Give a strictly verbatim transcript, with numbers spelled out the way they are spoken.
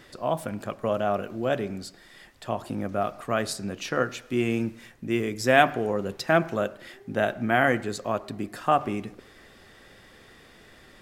It's often brought out at weddings, talking about Christ and the church being the example or the template that marriages ought to be copied.